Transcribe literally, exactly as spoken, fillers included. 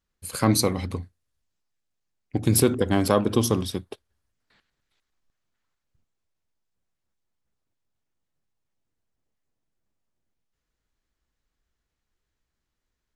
في خمسة لوحدهم. ممكن ستة كمان، ساعات بتوصل لستة.